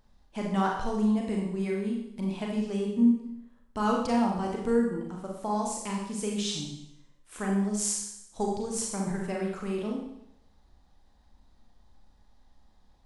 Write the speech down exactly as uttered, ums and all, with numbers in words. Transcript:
Had not Paulina been weary and heavy-laden, bowed down by the burden of a false accusation, friendless, hopeless from her very cradle?